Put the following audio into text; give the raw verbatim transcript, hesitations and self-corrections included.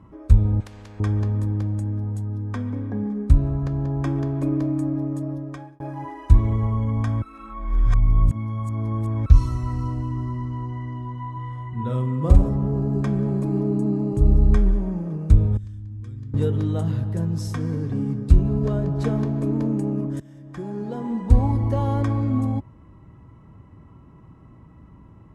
Namamu menyerlahkan seri di wajahmu, kelembutanmu